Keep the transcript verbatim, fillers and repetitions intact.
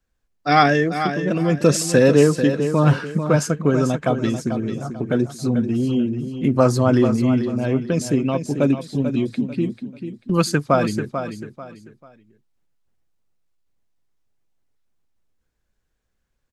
Ah, eu fico vendo muita série, eu fico com, a- com essa coisa na cabeça de apocalipse zumbi, invasão alienígena. Aí eu pensei, no apocalipse zumbi, o que, que, que você faria?